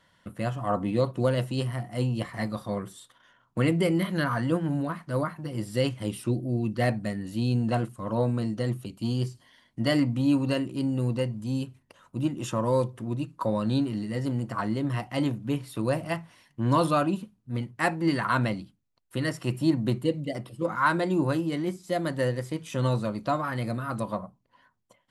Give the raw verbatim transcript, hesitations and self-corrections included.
مفيهاش عربيات ولا فيها اي حاجة خالص. ونبدأ ان احنا نعلمهم واحدة واحدة ازاي هيسوقوا. ده البنزين، ده الفرامل، ده الفتيس، ده البي وده الان وده الدي، ودي الاشارات، ودي القوانين اللي لازم نتعلمها الف ب سواقة نظري من قبل العملي. في ناس كتير بتبدأ تسوق عملي وهي لسه ما درستش نظري. طبعا يا جماعة ده غلط.